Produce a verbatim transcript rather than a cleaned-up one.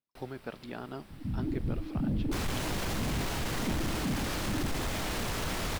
Come per Diana, anche per Franci.